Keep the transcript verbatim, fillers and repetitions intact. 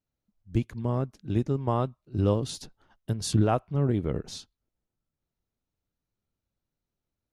Big Mud, Little Mud, Lost, and Sulatna rivers.